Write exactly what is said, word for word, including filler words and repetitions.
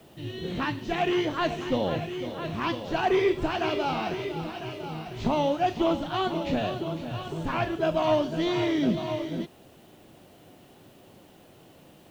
خنجری هست و خنجری طلبد، چاره جز آن که سر به بازی